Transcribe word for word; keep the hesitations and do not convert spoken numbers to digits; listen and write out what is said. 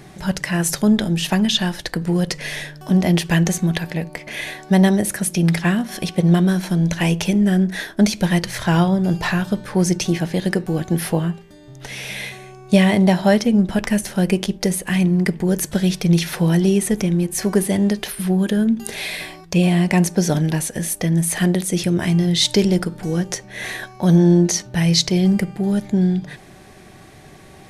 Podcast rund um Schwangerschaft, Geburt und entspanntes Mutterglück. Mein Name ist Christine Graf, ich bin Mama von drei Kindern und ich bereite Frauen und Paare positiv auf ihre Geburten vor. Ja, in der heutigen Podcast-Folge gibt es einen Geburtsbericht, den ich vorlese, der mir zugesendet wurde, der ganz besonders ist, denn es handelt sich um eine stille Geburt und bei stillen Geburten